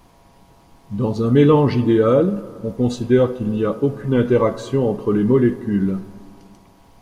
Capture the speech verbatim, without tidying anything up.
Dans un mélange idéal, on considère qu'il n'y a aucune interaction entre les molécules.